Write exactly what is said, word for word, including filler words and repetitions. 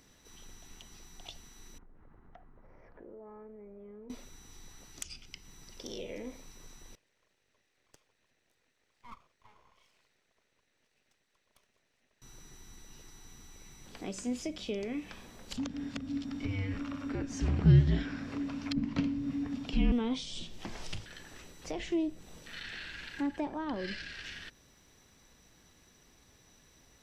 Screw on the new gear. Nice and secure. And got some good gear mesh. It's actually not that loud.